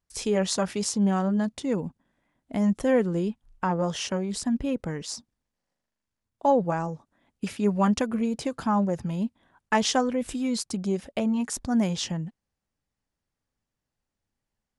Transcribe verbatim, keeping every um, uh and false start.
tears of Ismélana too. And thirdly, I will show you some papers. Oh well, if you won't agree to come with me, I shall refuse to give any explanation.